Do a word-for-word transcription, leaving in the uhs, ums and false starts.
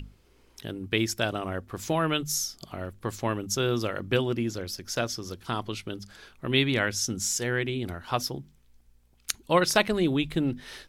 and base that on our performance, our performances, our abilities, our successes, accomplishments, or maybe our sincerity and our hustle. Or secondly, we can